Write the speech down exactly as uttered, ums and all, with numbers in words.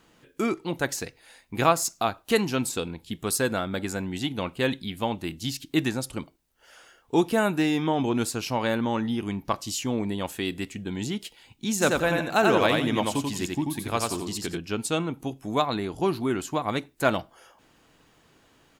eux ont accès grâce à Ken Johnson, qui possède un magasin de musique dans lequel il vend des disques et des instruments. Aucun des membres ne sachant réellement lire une partition ou n'ayant fait d'études de musique, ils, ils apprennent à l'oreille les morceaux qu'ils écoutent grâce aux disques de Johnson pour pouvoir les rejouer le soir avec talent.